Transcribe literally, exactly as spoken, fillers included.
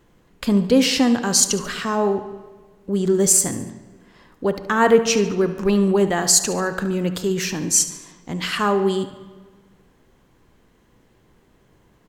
condition as to how we listen, what attitude we bring with us to our communications, and how we